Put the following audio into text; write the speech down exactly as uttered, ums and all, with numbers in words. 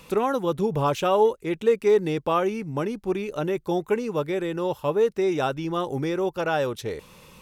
ત્રણ વધુ ભાષાઓ એટલે કે નેપાળી, મણિપુરી અને કોંકણી વગેરેનો હવે તે યાદીમાં ઉમેરો કરાયો છે.